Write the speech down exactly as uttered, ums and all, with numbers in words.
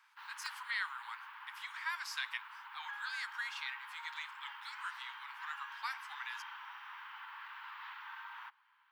That's it for me, everyone. If you have a second, I would really appreciate it if you could leave a good review on whatever platform it is.